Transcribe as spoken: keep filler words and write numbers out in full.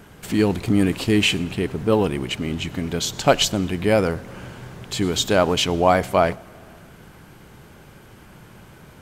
field communication capability, which means you can just touch them together to establish a Wi-Fi